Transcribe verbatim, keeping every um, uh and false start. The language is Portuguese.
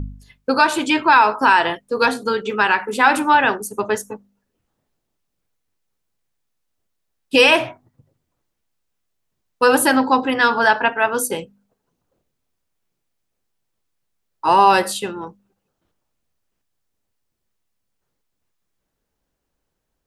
Tu gosta de qual, Clara? Tu gosta do de maracujá ou de morango? Você pode escolher. Quê? Pois você não compre, não. Vou dar pra, pra você. Ótimo.